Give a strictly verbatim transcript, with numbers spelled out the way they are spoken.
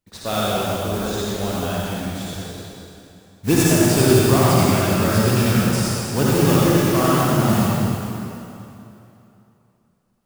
Expired October sixty-first, nineteen eighty-six. This episode is brought to you by Progressive Insurance. Whether you love it or not,